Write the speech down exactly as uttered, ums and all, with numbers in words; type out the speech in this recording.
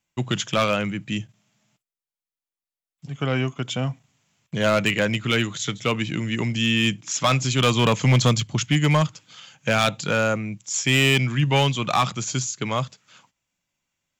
Jokic, klarer M V P. Nikola Jokic, ja. Ja, Digga, Nikola Jokic hat, glaube ich, irgendwie um die zwanzig oder so oder fünfundzwanzig pro Spiel gemacht. Er hat ähm, zehn Rebounds und acht Assists gemacht.